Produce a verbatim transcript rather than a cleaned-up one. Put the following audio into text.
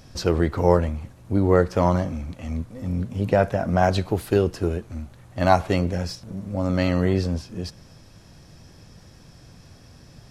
It's a recording. We worked on it, and, and, and he got that magical feel to it, and, and I think that's one of the main reasons is